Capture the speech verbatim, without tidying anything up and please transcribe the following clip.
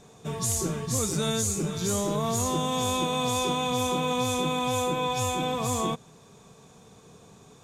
زنجان